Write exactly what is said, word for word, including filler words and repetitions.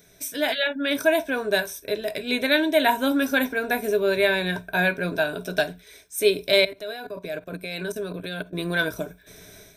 La- las mejores preguntas. Eh, la- Literalmente las dos mejores preguntas que se podrían haber preguntado. Total. Sí, eh, te voy a copiar porque no se me ocurrió ninguna mejor.